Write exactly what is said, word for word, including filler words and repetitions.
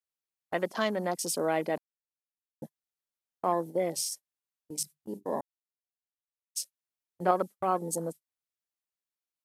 By the time the Nexus arrived at all this, these people, and all the problems in the